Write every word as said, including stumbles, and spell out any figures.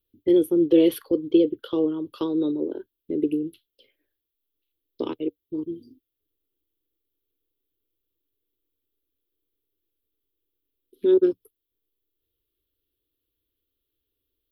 En azından dress code diye bir kavram kalmamalı. Ne bileyim. Bu da ayrı bir konu. Evet.